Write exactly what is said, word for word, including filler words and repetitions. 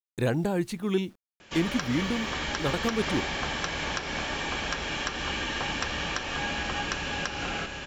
രണ്ടാഴ്ചയ്ക്കുള്ളിൽ എനിക്ക് വീണ്ടും നടക്കാൻ പറ്റോ?